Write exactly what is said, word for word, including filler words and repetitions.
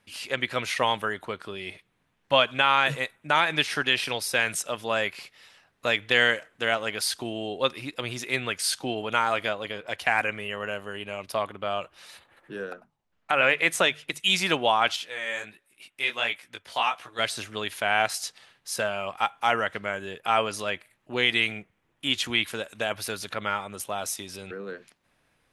and become strong very quickly, but not not in the traditional sense of like like they're they're at like a school. Well, he, I mean, he's in like school, but not like a like a academy or whatever. You know what I'm talking about? Yeah. I don't know. It's like it's easy to watch, and it like the plot progresses really fast. So I, I recommend it. I was like waiting each week for the, the episodes to come out on this last season. Really?